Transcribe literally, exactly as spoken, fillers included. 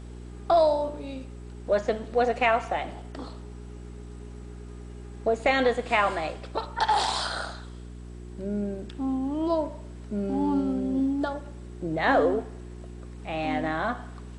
Oh, me. What's a what's a cow say? What sound does a cow make? Mm. No. Mm. No. No. Anna.